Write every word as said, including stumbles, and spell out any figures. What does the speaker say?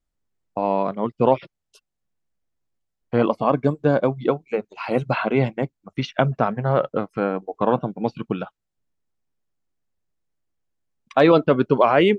اه انا قلت رحت. هي الاسعار جامده قوي قوي، لان الحياه البحريه هناك مفيش امتع منها آه، في مقارنه بمصر كلها. ايوه انت بتبقى عايم